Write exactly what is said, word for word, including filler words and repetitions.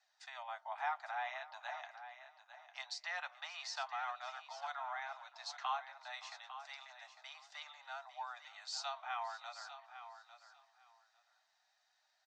feel like, well, how can I add to that? Instead of me somehow or another going around with this condemnation and feeling that me feeling unworthy is somehow or another